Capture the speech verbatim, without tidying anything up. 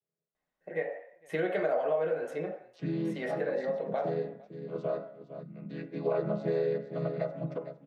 Es que sirve que me la vuelva a ver en el cine, Sí, si es que la exacto, llego sí, a sí, topar. sí, sí, o sea, o sea, i- igual no sé, no me creas mucho,